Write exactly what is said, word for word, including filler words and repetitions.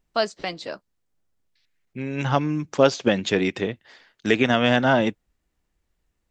First bencher. हम्म, हम first bencher ही थे, लेकिन हमें है ना